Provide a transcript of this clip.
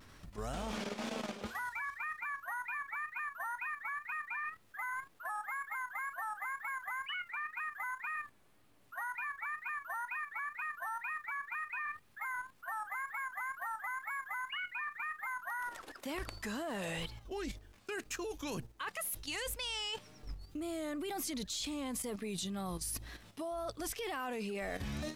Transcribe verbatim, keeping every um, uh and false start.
Bruh. They're good. Oi, they're too good. Excuse me. Man, we don't stand a chance at regionals. But let's get out of here.